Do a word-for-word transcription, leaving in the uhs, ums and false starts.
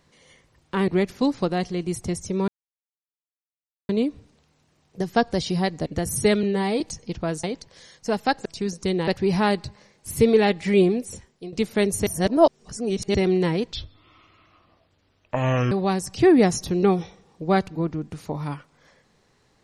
I'm grateful for that lady's testimony. The fact that she had the, the same night, it was night. So the fact that Tuesday night, that we had similar dreams in different sets. No, wasn't it the same night? I was curious to know what God would do for her.